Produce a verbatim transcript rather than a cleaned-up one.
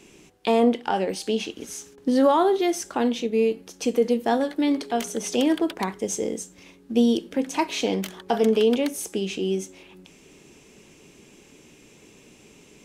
and other species. Zoologists contribute to the development of sustainable practices, the protection of endangered species,